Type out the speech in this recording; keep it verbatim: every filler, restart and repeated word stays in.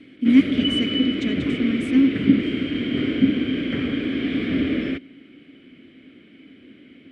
In that case, I could have judged for myself.